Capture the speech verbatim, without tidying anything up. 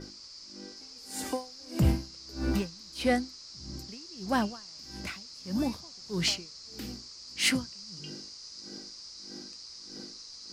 演艺圈里里外外台前幕后的故事，说给你。